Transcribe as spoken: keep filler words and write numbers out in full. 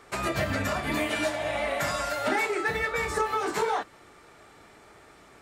Ladies, let me make some noise, come on!